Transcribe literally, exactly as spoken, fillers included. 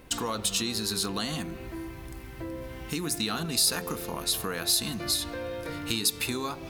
describes Jesus as a lamb. He was the only sacrifice for our sins. He is pure